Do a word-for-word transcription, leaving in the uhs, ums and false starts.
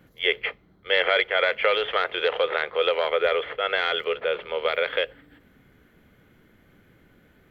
یک. محور کرج‌چالوس محدود خزنکل واقع در استان البرز از مورخ